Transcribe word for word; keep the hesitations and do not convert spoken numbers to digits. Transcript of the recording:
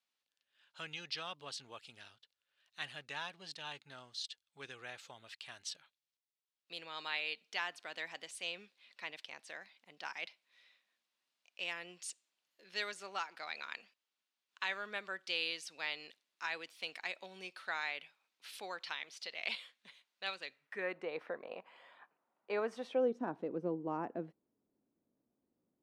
Her new job wasn't working out, and her dad was diagnosed with a rare form of cancer. Meanwhile, my dad's brother had the same kind of cancer and died. And there was a lot going on. I remember days when I would think I only cried four times today. That was a good day for me. It was just really tough. It was a lot of